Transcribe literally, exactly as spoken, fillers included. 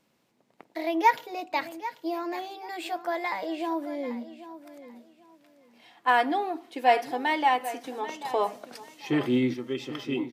Regarde les tartes, il y en a une au chocolat et j'en veux une. Ah non, tu vas être malade si tu manges trop. Chérie, je vais chercher